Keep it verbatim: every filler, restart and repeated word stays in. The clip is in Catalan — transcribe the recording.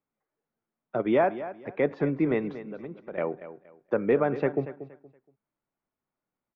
Aviat, aquests sentiments de menyspreu també van ser compartits.